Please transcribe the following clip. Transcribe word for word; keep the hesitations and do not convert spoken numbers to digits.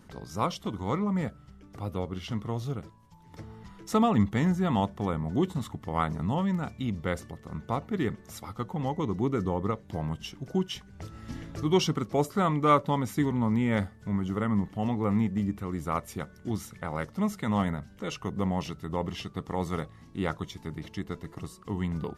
To zašto? Odgovorila mi je, pa da obrišem prozore. Sa malim penzijama otpala je mogućnost kupovanja novina i besplatan papir je svakako mogao da bude dobra pomoć u kući. Doduše, pretpostavljam da tome sigurno nije u međuvremenu pomogla ni digitalizacija. Uz elektronske novine teško da možete da obrišete prozore iako ćete da ih čitate kroz Windows.